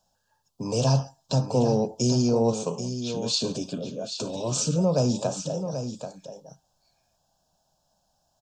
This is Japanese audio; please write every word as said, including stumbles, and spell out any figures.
狙ったこう栄養素を吸収できるにはどうするのがいいかみたいな。